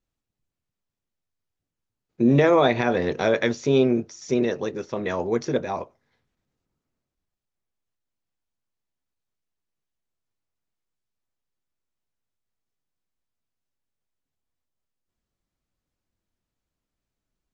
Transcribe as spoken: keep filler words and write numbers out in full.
No, I haven't. I, I've seen seen it like the thumbnail. What's it about?